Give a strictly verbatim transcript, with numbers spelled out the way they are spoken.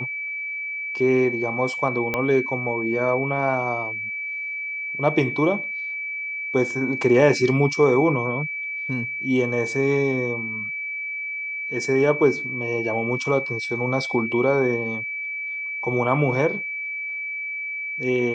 que, digamos, cuando uno le conmovía una, una pintura, pues quería decir mucho de uno, ¿no? Mm, Y en ese, mm, ese día, pues me llamó mucho la atención una escultura de como una mujer. eh,